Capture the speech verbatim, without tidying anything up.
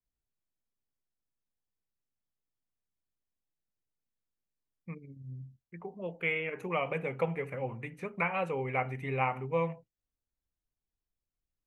Ừ, thì cũng ok, nói chung là bây giờ công việc phải ổn định trước đã rồi làm gì thì làm đúng không?